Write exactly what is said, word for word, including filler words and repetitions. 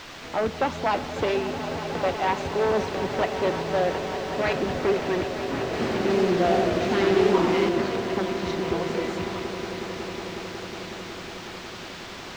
I would just like to see that our scores reflected the great improvement in the training and competition horses.